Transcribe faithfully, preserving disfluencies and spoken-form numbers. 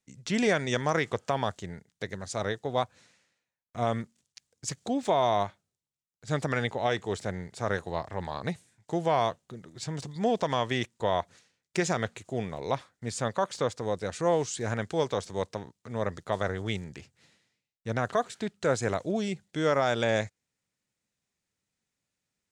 Gillian ja Mariko Tamakin tekemä sarjakuva. Ähm, se kuvaa, se on tämmöinen niin kuin aikuisten sarjakuvaromaani, kuvaa semmoista muutamaa viikkoa kesämökkikunnolla, missä on kaksitoistavuotias Rose ja hänen puolitoista vuotta nuorempi kaveri Windy. Ja nämä kaksi tyttöä siellä ui, pyöräilee